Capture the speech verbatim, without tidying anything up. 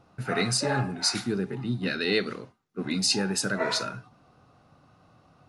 Referencia al municipio de Velilla de Ebro, provincia de Zaragoza.